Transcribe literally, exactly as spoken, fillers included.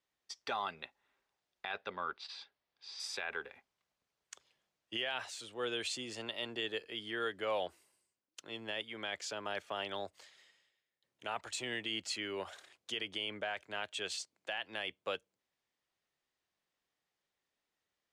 It's done at the Mertz Saturday. Yeah, this is where their season ended a year ago in that U M A C semifinal. An opportunity to get a game back, not just that night, but